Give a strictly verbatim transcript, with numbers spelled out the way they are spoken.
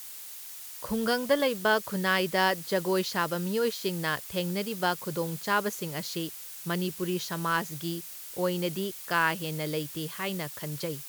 ꯈꯨꯡꯒꯪꯗ ꯂꯩꯕ ꯈꯨꯟꯅꯥꯏꯗ ꯖꯒꯣꯏ ꯁꯥꯕ ꯃꯤꯑꯣꯏꯁꯤꯡꯅ ꯊꯦꯡꯅꯔꯤꯕ ꯈꯨꯗꯣꯡꯆꯥꯕꯁꯤꯡ ꯑꯁꯤ ꯃꯅꯤꯄꯨꯔꯤ ꯁꯃꯥꯖꯒꯤ ꯑꯣꯏꯅꯗꯤ ꯀꯥ ꯍꯦꯟꯅ ꯂꯩꯇꯦ ꯍꯥꯏꯅ ꯈꯟꯖꯩ꯫